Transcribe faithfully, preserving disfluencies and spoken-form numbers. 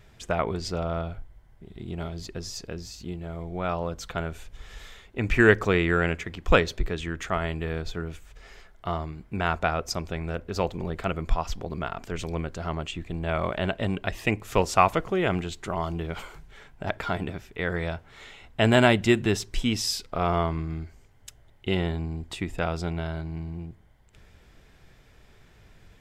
That was, uh, you know, as, as as you know well, it's kind of empirically you're in a tricky place because you're trying to sort of um, map out something that is ultimately kind of impossible to map. There's a limit to how much you can know, and and I think philosophically, I'm just drawn to that kind of area. And then I did this piece um, in two thousand